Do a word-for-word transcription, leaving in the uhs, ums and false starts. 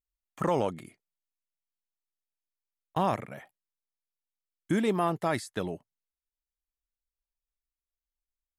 Prologi. Aarre. Ylimaan taistelu.